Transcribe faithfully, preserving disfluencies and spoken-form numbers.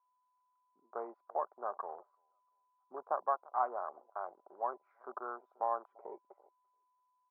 braised pork knuckles, murtabak ayam, and white sugar sponge cake.